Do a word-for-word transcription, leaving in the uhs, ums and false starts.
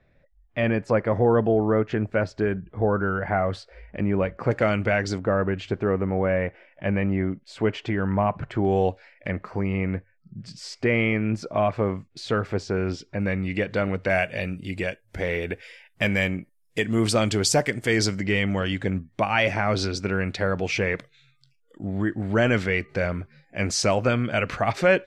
and it's like a horrible roach-infested hoarder house, and you like click on bags of garbage to throw them away, and then you switch to your mop tool and clean stains off of surfaces, and then you get done with that and you get paid. And then it moves on to a second phase of the game where you can buy houses that are in terrible shape, re- renovate them, and sell them at a profit.